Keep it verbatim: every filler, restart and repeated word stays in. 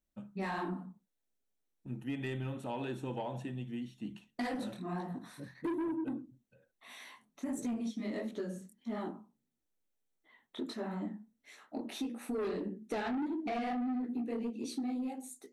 Ja. Und wir nehmen uns alle so wahnsinnig wichtig. Ja, total. Das denke ich mir öfters, ja. Total. Okay, cool. Dann ähm, überlege ich mir jetzt,